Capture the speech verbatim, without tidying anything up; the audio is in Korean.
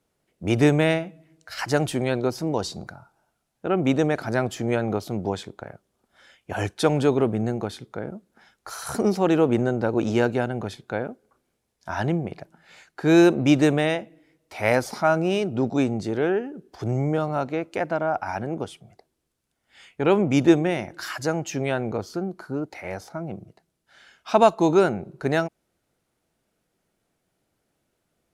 믿음의 가장 중요한 것은 무엇인가? 여러분, 믿음의 가장 중요한 것은 무엇일까요? 열정적으로 믿는 것일까요? 큰 소리로 믿는다고 이야기하는 것일까요? 아닙니다. 그 믿음의 대상이 누구인지를 분명하게 깨달아 아는 것입니다. 여러분, 믿음의 가장 중요한 것은 그 대상입니다. 하박국은 그냥